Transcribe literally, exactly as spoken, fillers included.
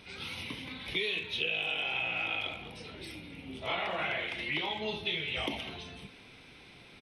Good job. All right, we almost there, y'all.